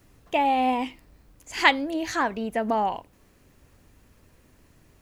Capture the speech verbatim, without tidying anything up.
แกฉันมีข่าวดีจะบอก